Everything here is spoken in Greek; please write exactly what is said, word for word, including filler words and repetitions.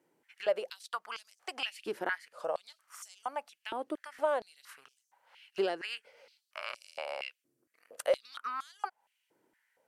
Δηλαδή αυτό που λέμε την κλασική φράση χρόνια, θέλω να κοιτάω το ταβάνι, ρε φίλε. Δηλαδή, ε, ε, ε, μάλλον